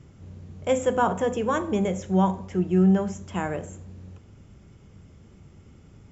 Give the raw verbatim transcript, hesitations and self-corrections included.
It's about thirty one minutes' walk to Eunos Terrace